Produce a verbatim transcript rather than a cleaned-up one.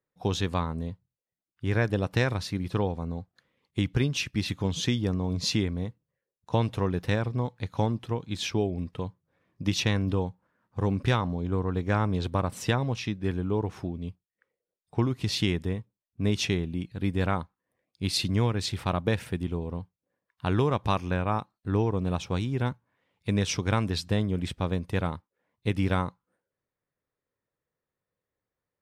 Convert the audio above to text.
cose vane. I re della terra si ritrovano e i principi si consigliano insieme contro l'Eterno e contro il suo unto, dicendo: rompiamo i loro legami e sbarazziamoci delle loro funi. Colui che siede nei cieli riderà, il Signore si farà beffe di loro. Allora parlerà loro nella sua ira e nel suo grande sdegno li spaventerà e dirà: